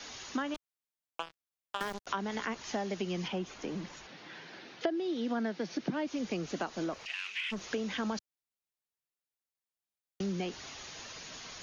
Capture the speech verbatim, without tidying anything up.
My name is I'm an actor living in Hastings. For me, one of the surprising things about the lockdown has been how much